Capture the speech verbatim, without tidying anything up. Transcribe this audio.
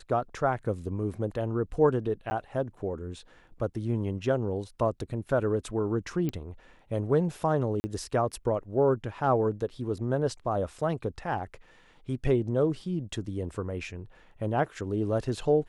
got track of the movement and reported it at headquarters, but the Union generals thought the Confederates were retreating, and when finally the scouts brought word to Howard that he was menaced by a flank attack, he paid no heed to the information and actually let his whole